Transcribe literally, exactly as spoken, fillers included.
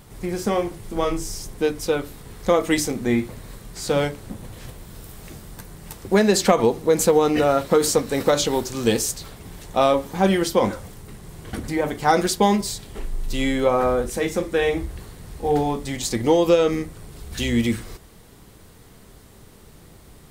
these are some of the ones that have come up recently. So when there's trouble, when someone uh, posts something questionable to the list, uh, how do you respond? Do you have a canned response? Do you uh, say something? Or do you just ignore them? Do you do